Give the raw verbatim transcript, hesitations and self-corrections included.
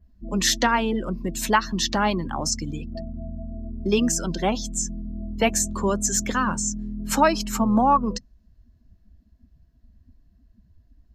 und steil und mit flachen Steinen ausgelegt. Links und rechts wächst kurzes Gras, feucht vom Morgentau